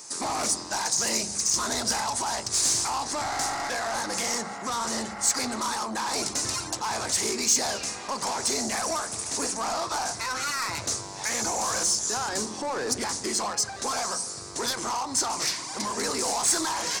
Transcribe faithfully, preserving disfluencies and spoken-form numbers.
Boss, that's me. My name's Alfred. Alfred! There I am again, running, screaming my own name. I have a T V show on Cartoon Network with Robo. Oh, hi. And Horace. Yeah, I'm Horace. Yeah, he's Horace. Whatever. We're the problem solvers, and we're really awesome at it.